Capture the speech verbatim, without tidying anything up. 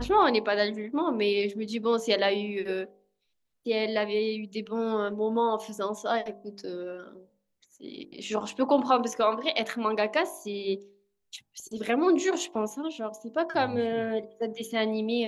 franchement, on n'est pas dans le jugement, mais je me dis, bon, si elle a eu, euh, si elle avait eu des bons euh, moments en faisant ça, écoute, euh, c'est, genre, je peux comprendre, parce qu'en vrai, être mangaka, c'est, c'est vraiment dur, je pense, hein, genre, c'est pas comme euh, les autres dessins animés.